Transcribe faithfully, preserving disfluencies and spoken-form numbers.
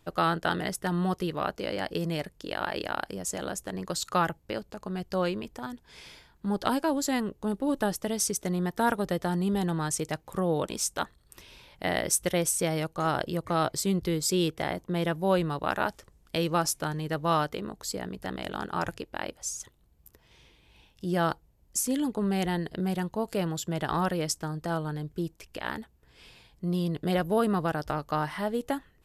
joka antaa meille sitä motivaatiota ja energiaa ja, ja sellaista niin kuin skarppiutta, kun me toimitaan. Mutta aika usein, kun me puhutaan stressistä, niin me tarkoitetaan nimenomaan sitä kroonista stressiä, joka, joka syntyy siitä, että meidän voimavarat ei vastaa niitä vaatimuksia, mitä meillä on arkipäivässä. Ja silloin, kun meidän, meidän kokemus meidän arjesta on tällainen pitkään, niin meidän voimavarat alkaa hävitä